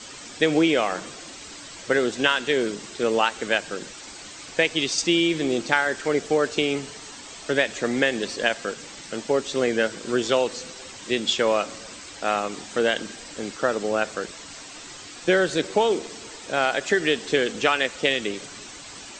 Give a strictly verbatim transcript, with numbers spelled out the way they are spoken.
than we are, but it was not due to the lack of effort. Thank you to Steve and the entire twenty-four team for that tremendous effort. Unfortunately, the results didn't show up um, for that incredible effort. There's a quote uh, attributed to John F. Kennedy